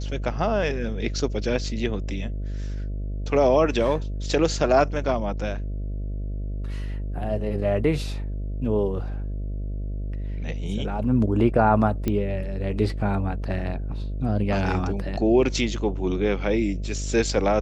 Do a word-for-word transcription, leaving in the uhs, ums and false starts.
उसमें कहाँ एक सौ पचास चीजें होती हैं। थोड़ा और जाओ। चलो सलाद में काम आता है। अरे रेडिश, वो नहीं, सलाद में मूली काम आती है, रेडिश काम आता है, और क्या अरे काम तुम आता है। कोर चीज को भूल गए भाई, जिससे सलाद